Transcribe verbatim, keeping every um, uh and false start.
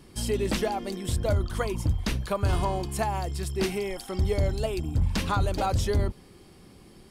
Shit is driving you stir crazy. Coming home tired just to hear from your lady. Hollering about your